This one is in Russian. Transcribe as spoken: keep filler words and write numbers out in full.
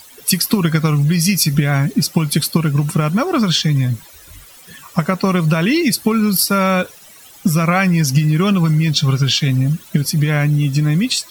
текстуры, которые вблизи тебя, используют текстуры, грубо говоря, одного разрешения, а которые вдали используются заранее сгенеренного меньшего разрешения. И у тебя не динамический